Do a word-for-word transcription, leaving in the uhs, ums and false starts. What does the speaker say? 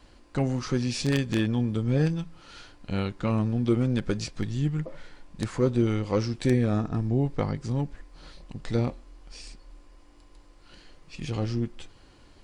Quand vous choisissez des noms de domaine, euh, quand un nom de domaine n'est pas disponible, des fois de rajouter un, un mot par exemple. Donc là, si je rajoute